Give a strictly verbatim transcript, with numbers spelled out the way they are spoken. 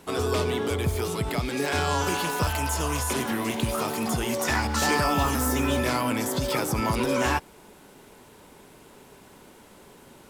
Love me, but it feels like I'm in hell. We can fuck until we sleep, or we can fuck until you tap out. She don't wanna see me now, and it's because I'm on the map.